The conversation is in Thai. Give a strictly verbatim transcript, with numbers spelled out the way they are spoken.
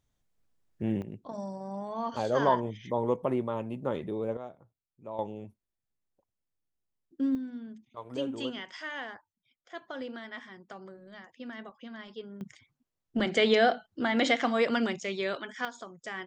อืมอ๋ออาจจะต้องค่ะลองลองลดปริมาณนิดหน่อยดูแล้วก็ลองอืมลองจเลือกดูว่าริงๆอ่ะถ้าถ้าปริมาณอาหารต่อมื้ออ่ะพี่ไม้บอกพี่ไม้กินเหมือนจะเยอะไม้ไม่ใช้คำว่าเยอะมันเหมือนจะเยอะมันข้าวสองจาน